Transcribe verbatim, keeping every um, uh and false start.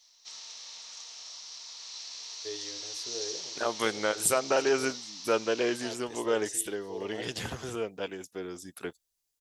¿Y una sudadera? No, pues no, sandalias, sandalias es irse un poco al extremo, porque yo no uso sandalias, pero sí prefiero.